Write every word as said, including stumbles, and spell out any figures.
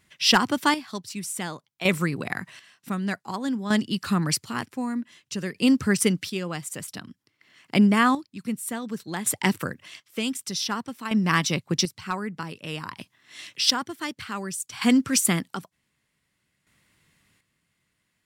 Shopify helps you sell everywhere, from their all-in-one e-commerce platform to their in-person P O S system. And now you can sell with less effort thanks to Shopify Magic, which is powered by A I. Shopify powers ten percent of